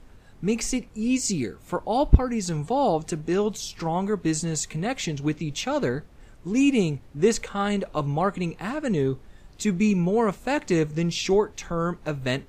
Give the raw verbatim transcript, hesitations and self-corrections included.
makes it easier for all parties involved to build stronger business connections with each other, leading this kind of marketing avenue to be more effective than short-term event